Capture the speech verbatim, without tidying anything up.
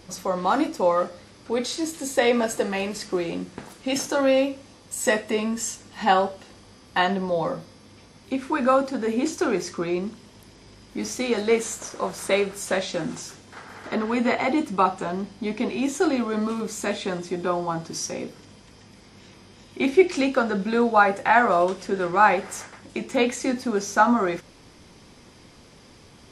For monitor, which is the same as the main screen: history, settings, help, and more. If we go to the history screen, you see a list of saved sessions, and with the edit button you can easily remove sessions you don't want to save. If you click on the blue-white arrow to the right, it takes you to a summary.